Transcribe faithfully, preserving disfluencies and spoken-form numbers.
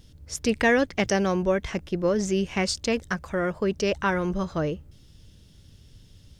ষ্টিকাৰত এটা নম্বৰ থাকিব যি হেশ্বটেগ আখৰৰ সৈতে আৰম্ভ হয়।